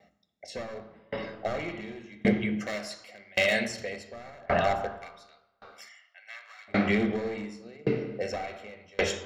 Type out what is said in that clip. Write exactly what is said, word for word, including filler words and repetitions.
So all you do is you, you press Command Spacebar and Alfred pops up. And then what I can do really easily is I can just